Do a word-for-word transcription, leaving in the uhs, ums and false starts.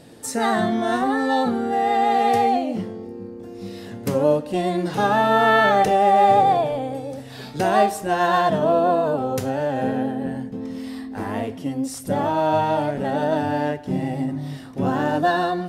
Time I'm lonely, broken hearted, life's not over, I can start again while I'm